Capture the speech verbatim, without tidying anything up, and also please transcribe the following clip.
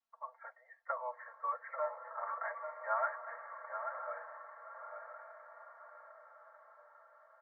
und verließ daraufhin Deutschland nach einem Jahr in Richtung Jahr.